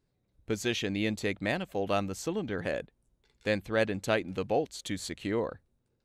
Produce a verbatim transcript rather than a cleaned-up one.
Position the intake manifold on the cylinder head, then thread and tighten the bolts to secure.